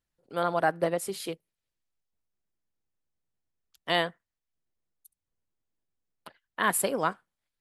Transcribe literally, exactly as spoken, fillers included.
Meu namorado deve assistir. É. Ah, sei lá.